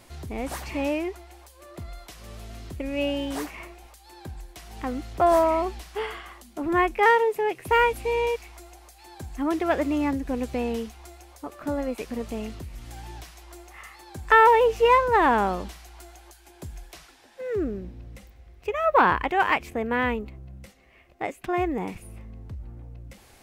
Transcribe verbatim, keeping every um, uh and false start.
There's two, three, and four. Oh my god, I'm so excited. I wonder what the neon's gonna be. What colour is it gonna be? Oh, it's yellow. Hmm. Do you know what? I don't actually mind. Let's claim this.